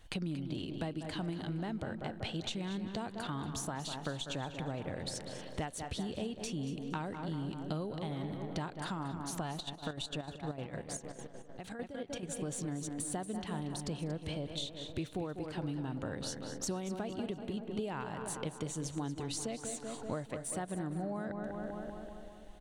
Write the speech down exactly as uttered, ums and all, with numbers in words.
community by becoming a member at patreon.com slash firstdraftwriters. That's P-A-T-R-E-O-N dot com slash firstdraftwriters. I've heard that it takes listeners seven times to hear a pitch before becoming members, so I invite you to beat the odds if this is one through six, or if it's seven or more.